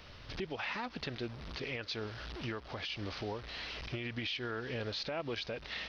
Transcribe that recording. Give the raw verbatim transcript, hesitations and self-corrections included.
If people have attempted to answer your question before, you need to be sure and establish that